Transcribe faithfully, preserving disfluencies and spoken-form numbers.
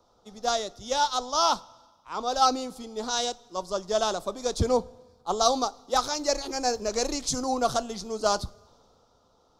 في بداية يا الله عمل آمين في النهاية لفظ الجلالة فبقى شنو اللهم يا خنجر احنا نقريك شنو ونخلي شنو ذاته